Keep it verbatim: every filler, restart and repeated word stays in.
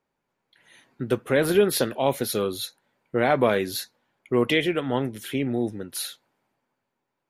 The presidents and officers, rabbis, rotated among the three movements.